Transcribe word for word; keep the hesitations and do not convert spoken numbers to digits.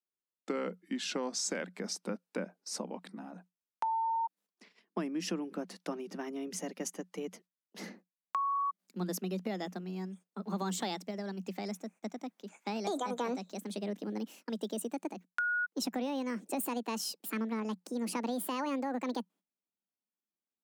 is a szerkesztette szavaknál. Mai műsorunkat tanítványaim szerkesztettét. Mondasz még egy példát, amilyen, ha van saját például, amit ti fejlesztettetek ki? Fejlesztettetek ki, ezt nem sikerült kimondani. Amit ti készítettetek? És akkor jöjjön az összeállítás számomra a legkínosabb része, olyan dolgok, amiket